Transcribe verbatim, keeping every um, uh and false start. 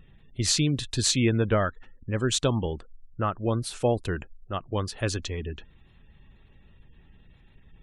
He seemed to see in the dark, never stumbled, not once faltered, not once hesitated.